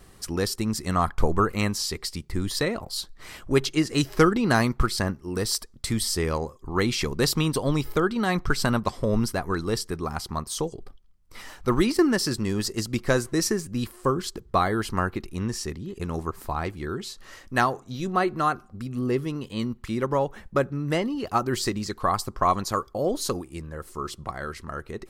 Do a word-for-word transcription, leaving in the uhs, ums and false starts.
listings in October and sixty-two sales, which is a thirty-nine percent list to sale ratio. This means only thirty-nine percent of the homes that were listed last month sold. The reason this is news is because this is the first buyer's market in the city in over five years. Now, you might not be living in Peterborough, but many other cities across the province are also in their first buyer's market.